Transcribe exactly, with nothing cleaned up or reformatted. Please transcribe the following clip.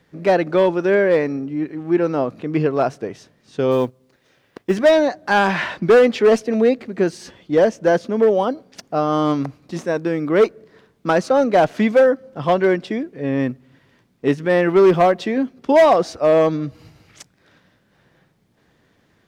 gotta go over there, and you, we don't know, it can be her last days. So it's been a very interesting week because, yes, that's number one. Um, she's not doing great. My son got fever, one hundred two, and it's been really hard too. Plus, um,